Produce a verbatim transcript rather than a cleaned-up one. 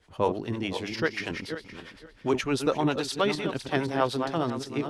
in these restrictions, which was that on a displacement of ten thousand tons, it